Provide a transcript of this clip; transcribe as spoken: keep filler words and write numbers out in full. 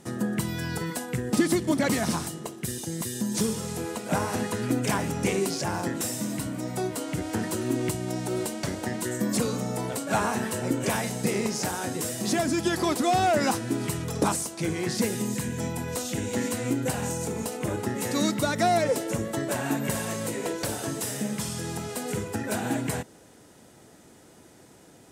Tout de suite, mon très bien. Tout bagaille déjà tout bagaille déjà Jésus qui contrôle parce que j'ai tout bagaille